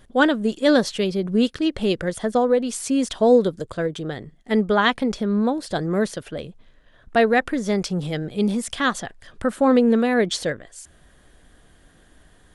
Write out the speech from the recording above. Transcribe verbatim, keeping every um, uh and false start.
One of the illustrated weekly papers has already seized hold of the clergyman and blackened him most unmercifully by representing him in his cassock performing the marriage service.